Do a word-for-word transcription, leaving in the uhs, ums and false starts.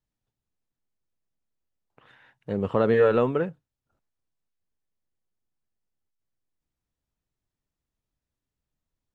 El mejor amigo del hombre.